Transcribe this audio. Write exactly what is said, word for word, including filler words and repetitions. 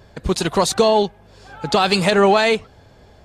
It puts it across goal. A diving header away.